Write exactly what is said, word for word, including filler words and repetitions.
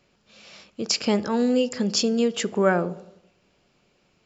It can only continue to grow.